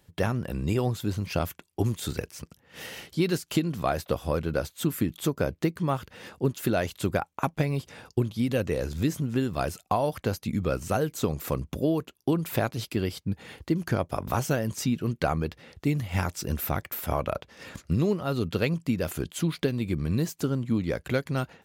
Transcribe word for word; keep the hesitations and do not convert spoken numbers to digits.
modernen Ernährungswissenschaft umzusetzen. Jedes Kind weiß doch heute, dass zu viel Zucker dick macht und vielleicht sogar abhängig, und jeder, der es wissen will, weiß auch, dass die Übersalzung von Brot und Fertiggerichten dem Körper Wasser entzieht und damit den Herzinfarkt fördert. Nun also drängt die dafür zuständige Ministerin Julia Klöckner